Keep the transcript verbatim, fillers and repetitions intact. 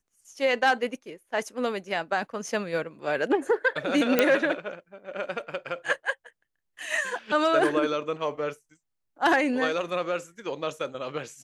Şey Eda dedi ki saçmalama Cihan ben konuşamıyorum bu arada. Dinliyorum. Sen Ama olaylardan habersiz. aynen. Olaylardan habersiz değil de onlar senden habersiz.